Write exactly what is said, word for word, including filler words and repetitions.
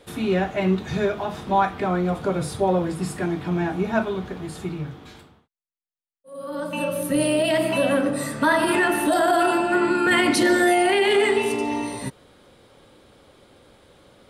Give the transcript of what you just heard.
Fear and her off mic going, I've got to swallow, is this going to come out? You have a look at this video.